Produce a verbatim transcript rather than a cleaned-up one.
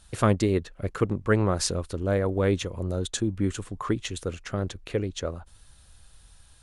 If I did, I couldn't bring myself to lay a wager on those two beautiful creatures that are trying to kill each other.